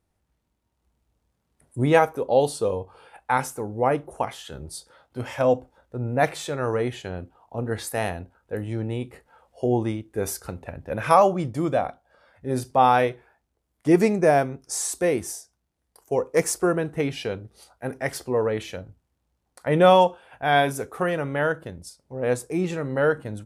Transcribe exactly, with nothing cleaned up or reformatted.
We have to also ask the right questions to help the next generation understand their unique holy discontent. And how we do that is by giving them space for experimentation and exploration. I know as Korean Americans or as Asian Americans,